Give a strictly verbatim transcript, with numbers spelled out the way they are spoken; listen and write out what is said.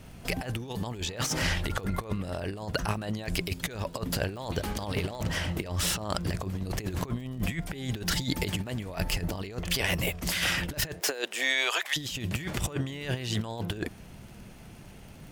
à Dour dans le Gers, les Comcom Land Armagnac et Cœur Haute Land dans les Landes, et enfin la communauté de communes du Pays de Trie et du Magnoac dans les Hautes-Pyrénées. La fête du rugby du premier régiment de